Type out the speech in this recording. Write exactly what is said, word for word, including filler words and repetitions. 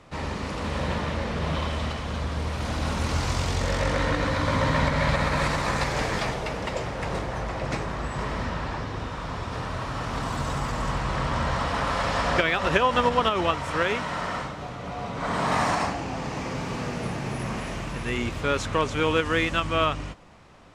Going up the hill, number one oh one three. In the first Crosville livery, number